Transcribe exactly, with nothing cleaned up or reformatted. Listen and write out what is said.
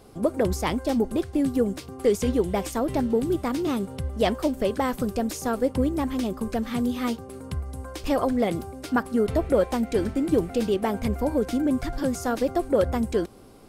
Bất động sản cho mục đích tiêu dùng, tự sử dụng đạt sáu trăm bốn mươi tám nghìn, giảm không phẩy ba phần trăm so với cuối năm hai nghìn không trăm hai mươi hai. Theo ông Lệnh, mặc dù tốc độ tăng trưởng tín dụng trên địa bàn thành phố Hồ Chí Minh thấp hơn so với tốc độ tăng trưởng